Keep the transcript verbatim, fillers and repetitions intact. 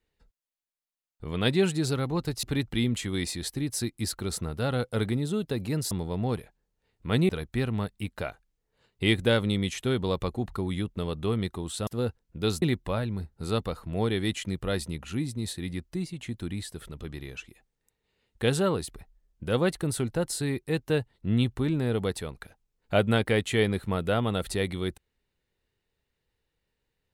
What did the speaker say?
В надежде заработать, предприимчивые сестрицы из Краснодара организуют агентство моря, Манитра, Перма и К. Их давней мечтой была покупка уютного домика у самого, дозрели пальмы, запах моря, вечный праздник жизни среди тысячи туристов на побережье. Казалось бы, давать консультации — это не пыльная работенка. Однако отчаянных мадам она втягивает